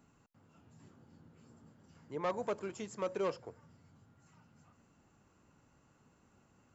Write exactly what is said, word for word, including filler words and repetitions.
не могу подключить смотрешку